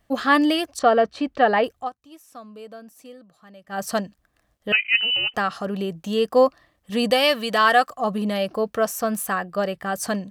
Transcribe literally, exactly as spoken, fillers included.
उहाँले चलचित्रलाई अति संवेदनशील भनेका छन् र निर्माताहरूले दिएको हृदयविदारक अभिनयको प्रशंसा गरेका छन्।